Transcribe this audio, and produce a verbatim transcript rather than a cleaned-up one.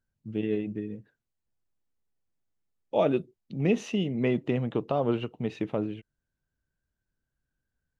ver aí de... Olha, nesse meio termo que eu tava, eu já comecei a fazer